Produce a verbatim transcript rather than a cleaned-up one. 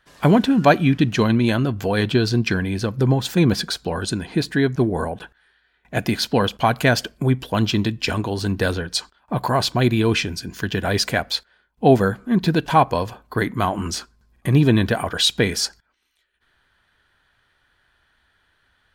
I want to invite you to join me on the voyages and journeys of the most famous explorers in the history of the world. At the Explorers Podcast, we plunge into jungles and deserts, across mighty oceans and frigid ice caps, over and to the top of great mountains, and even into outer space.